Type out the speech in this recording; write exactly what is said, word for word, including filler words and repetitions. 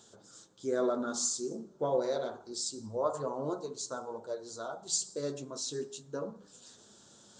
que ela nasceu, qual era esse imóvel, onde ele estava localizado, expede uma certidão